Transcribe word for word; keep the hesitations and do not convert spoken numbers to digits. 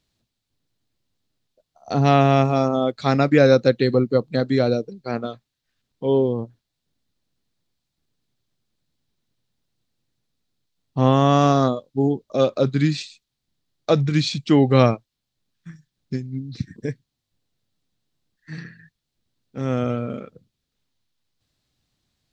हाँ हाँ हाँ हाँ, खाना भी आ जाता है टेबल पे, अपने आप ही आ जाता है खाना। ओ। हाँ वो अ- अदृश्य, अदृश्य चोगा। अ,